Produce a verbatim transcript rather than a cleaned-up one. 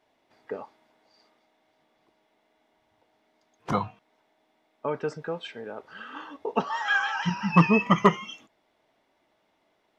Go. Go. Oh, it doesn't go straight up.